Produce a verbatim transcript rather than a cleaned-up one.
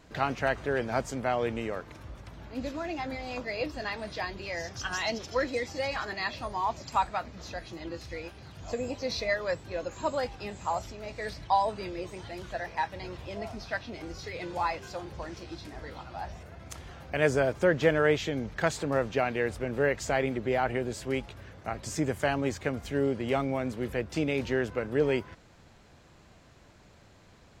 Contractor in the Hudson Valley, New York. And good morning, I'm Marianne Graves, and I'm with John Deere. Uh, and we're here today on the National Mall to talk about the construction industry. So we get to share with you know the public and policymakers all of the amazing things that are happening in the construction industry and why it's so important to each and every one of us. And as a third generation customer of John Deere, it's been very exciting to be out here this week uh, to see the families come through, the young ones. We've had teenagers, but really